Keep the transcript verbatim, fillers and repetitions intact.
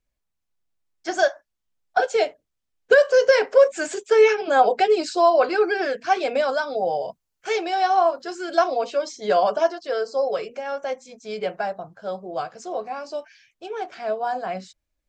就是而且对对对，不只是这样呢。我跟你说，我六日他也没有让我，他也没有要就是让我休息哦，他就觉得说我应该要再积极一点拜访客户啊。可是我跟他说，因为台湾来说。